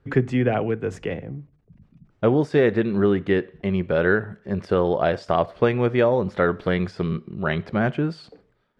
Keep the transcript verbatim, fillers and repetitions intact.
could do that with this game. I will say I didn't really get any better until I stopped playing with y'all and started playing some ranked matches.